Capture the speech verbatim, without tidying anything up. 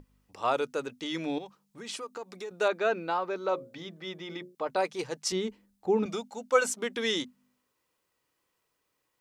ಭಾರತದ್ ಟೀಮು ವಿಶ್ವಕಪ್ ಗೆದ್ದಾಗ ನಾವೆಲ್ಲ ಬೀದ್ಬೀದಿಲಿ ಪಟಾಕಿ ಹಚ್ಚಿ ಕುಣ್ದು ಕುಪ್ಪಳ್ಸ್ಬಿಟ್ವಿ.